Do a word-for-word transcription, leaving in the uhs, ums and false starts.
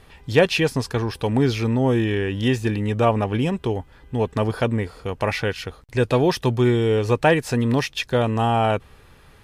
Я честно скажу, что мы с женой ездили недавно в Ленту, ну вот на выходных прошедших, для того, чтобы затариться немножечко на